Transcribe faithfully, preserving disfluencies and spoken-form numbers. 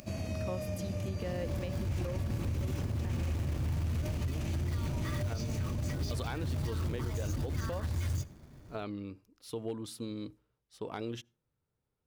Podcast-Zeitungen im Echo-Pilot. Also einerseits höre ich mega gerne Podcasts, ähm, sowohl aus dem so Englisch